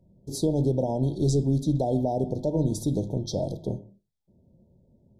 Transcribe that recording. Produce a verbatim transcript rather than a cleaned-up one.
Selezione dei brani eseguiti dai vari protagonisti del concerto.